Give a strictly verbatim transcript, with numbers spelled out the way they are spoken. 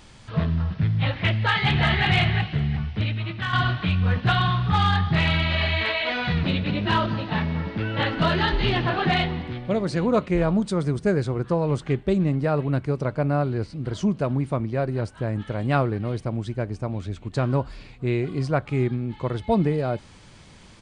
El gesto alegre al bebé, piripiriflauti, con Don José, piripiriflautica, las golondrinas al volver. Bueno, pues seguro que a muchos de ustedes, sobre todo a los que peinen ya alguna que otra cana, les resulta muy familiar y hasta entrañable, ¿no? Esta música que estamos escuchando eh, es la que corresponde a